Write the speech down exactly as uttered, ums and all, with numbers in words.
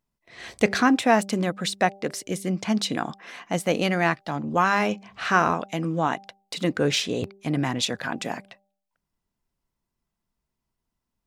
The contrast in their perspectives is intentional as they interact on why, how, and what to negotiate in a manager contract.